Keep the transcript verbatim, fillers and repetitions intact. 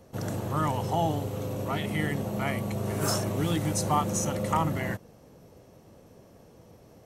burrow a hole right here into the bank. And this is a really good spot to set a conibear.